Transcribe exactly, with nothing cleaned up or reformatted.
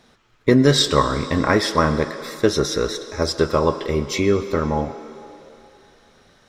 In this story, an Icelandic physicist has developed a geothermal